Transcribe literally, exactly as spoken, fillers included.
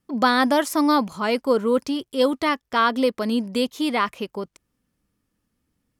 बाँदरसँग भएको रोटी एउटा कागले पनि देखिराखेको